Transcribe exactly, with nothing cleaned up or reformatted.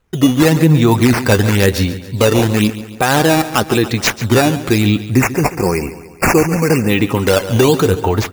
ദിവ്യാംഗൻ Yogesh കരുണയാജി ബെർലിനിൽ para athletics grand പ്രിയിൽ discuss ത്രോയിൽ സ്വർണ്ണ medal നേടിക്കൊണ്ട് ലോക record